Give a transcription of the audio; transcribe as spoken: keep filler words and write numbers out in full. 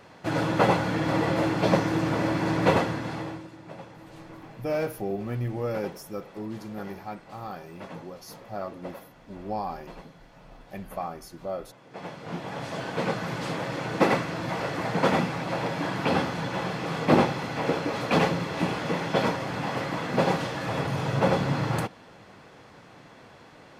Therefore, many words that originally had I were spelled with Y, and vice versa.